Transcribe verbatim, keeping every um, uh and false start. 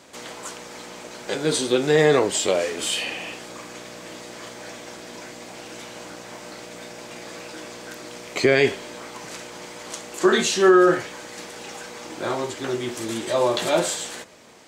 And this is the nano size. Okay. Pretty sure that one's going to be for the L F S.